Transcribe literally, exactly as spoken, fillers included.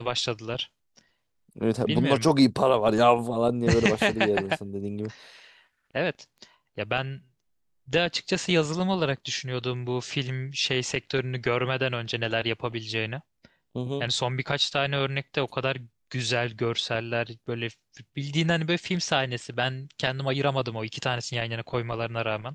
başladılar. Evet, bunda Bilmiyorum. çok iyi para var ya falan diye böyle başladı bir yerden sonra dediğin gibi. Evet. Ya ben de açıkçası yazılım olarak düşünüyordum bu film şey sektörünü görmeden önce neler yapabileceğini. Hı hı. Yani son birkaç tane örnekte o kadar güzel görseller böyle bildiğin hani böyle film sahnesi ben kendim ayıramadım o iki tanesini yan yana koymalarına rağmen.